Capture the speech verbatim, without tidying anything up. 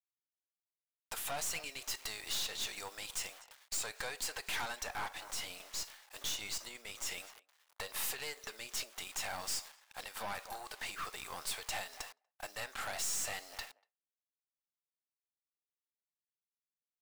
The first thing you need to do is schedule your meeting. So go to the calendar app in Teams and choose New Meeting, then fill in the meeting details and invite all the people that you want to attend, and then press Send.